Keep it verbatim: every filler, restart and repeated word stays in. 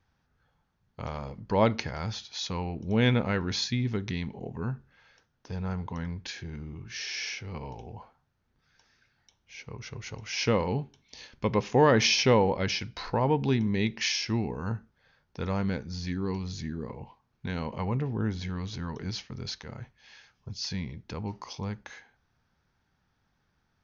uh, broadcast. So when I receive a game over, then I'm going to show, show, show, show, show. But before I show, I should probably make sure that I'm at zero, zero. Now, I wonder where zero, zero is for this guy. Let's see, double click.